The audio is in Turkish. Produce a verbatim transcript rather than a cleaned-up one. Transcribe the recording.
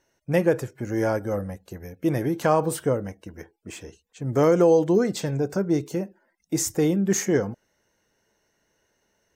negatif bir rüya görmek gibi, bir nevi kabus görmek gibi bir şey. Şimdi böyle olduğu için de tabii ki isteğin düşüyor.